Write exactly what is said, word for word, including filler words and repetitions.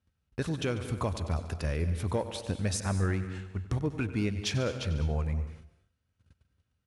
Little Joe forgot about the day and forgot that Miss Amory would probably be in church in the morning.